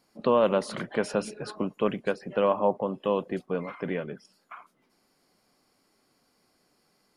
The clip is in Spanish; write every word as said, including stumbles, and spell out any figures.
todas las riquezas escultóricas y trabajó con todo tipo de materiales.